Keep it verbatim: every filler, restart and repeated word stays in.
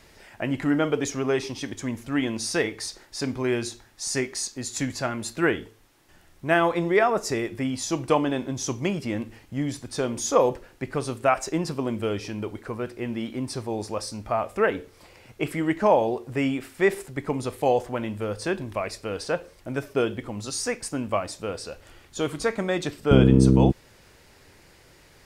And you can remember this relationship between three and six simply as six is two times three. Now, in reality, the subdominant and submediant use the term sub because of that interval inversion that we covered in the intervals lesson part three. If you recall, the fifth becomes a fourth when inverted and vice versa, and the third becomes a sixth and vice versa. So if we take a major third interval,